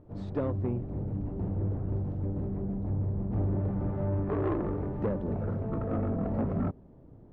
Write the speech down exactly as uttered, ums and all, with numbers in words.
Stealthy. Deadly.